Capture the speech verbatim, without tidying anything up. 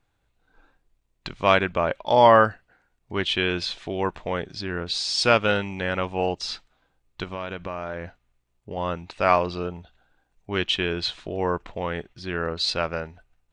divided by R, which is four point zero seven nanovolts, divided by one thousand, which is four point zero seven